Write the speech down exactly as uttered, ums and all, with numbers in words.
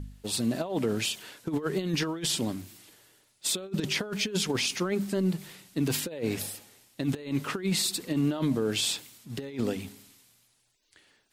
and elders who were in Jerusalem. So the churches were strengthened in the faith, and they increased in numbers daily.